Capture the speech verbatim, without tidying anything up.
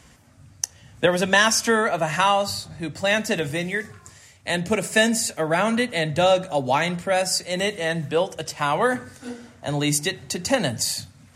There was a master of a house who planted a vineyard and put a fence around it and dug a winepress in it and built a tower and leased it to tenants.